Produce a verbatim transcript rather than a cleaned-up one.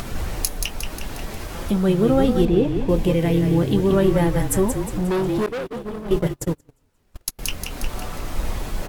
imwe iguru wa igiri kuongerera imwe iguru wa ithathatũ na igĩrĩ iguru wa ithatũ